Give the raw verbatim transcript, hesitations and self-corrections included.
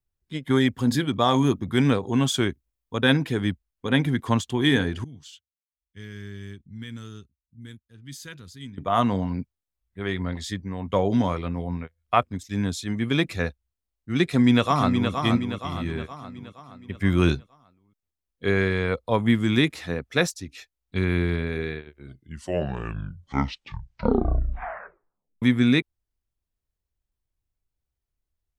gik jo i princippet bare ud og begyndte at undersøge, hvordan kan vi, hvordan kan vi konstruere et hus. Øh, med noget, men, altså, vi satte os egentlig bare nogle, jeg ved ikke, man kan sige, nogle dogmer eller nogle retningslinjer og sige, vi vil ikke have, vi vil ikke have mineral, mineral, mineral, i, mineral, mineral, i byggeriet. Øh, og vi vil ikke have plastik. Øh, I form af en plastik. Vi vil ikke